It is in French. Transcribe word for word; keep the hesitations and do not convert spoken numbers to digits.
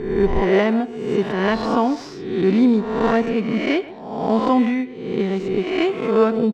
Le problème, c'est un absence de limite. Pour être écouté, entendu et respecté, je dois comprendre.